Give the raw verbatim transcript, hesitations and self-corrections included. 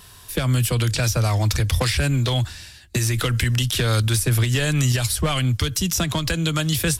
Fermeture de classe à la rentrée prochaine dans les écoles publiques de Sévrienne. Hier soir, une petite cinquantaine de manifestants